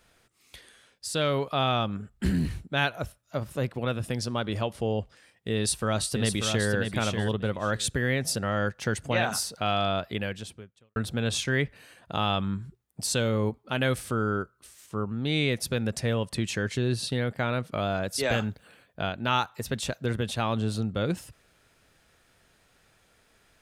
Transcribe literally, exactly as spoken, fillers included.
So, um, Matt, I, I think one of the things that might be helpful is for us to maybe share to maybe kind share, of a little bit of our share. experience in our church plants, yeah. uh, you know, just with children's ministry. Um, so I know for, for me, it's been the tale of two churches, you know, kind of, uh, it's yeah. been, uh, not, it's been, ch- there's been challenges in both.